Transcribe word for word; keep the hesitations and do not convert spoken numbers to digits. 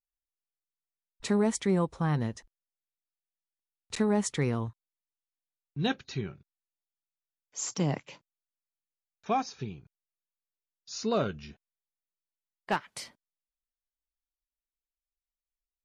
Terrestrial planet. Terrestrial. Neptune. Stick. Phosphine. Sludge. Gut.